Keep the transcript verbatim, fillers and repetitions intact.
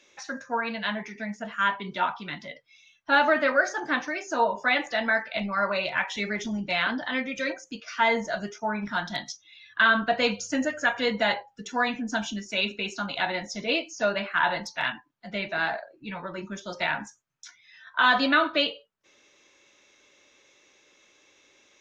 for taurine and energy drinks that had been documented. However, there were some countries, so France, Denmark, and Norway actually originally banned energy drinks because of the taurine content. Um, but they've since accepted that the taurine consumption is safe based on the evidence to date, so they haven't banned. They've, uh, you know, relinquished those bans. Uh, the amount ba